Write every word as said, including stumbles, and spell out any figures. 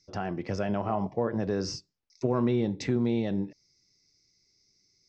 time because I know how important it is for me and to me. And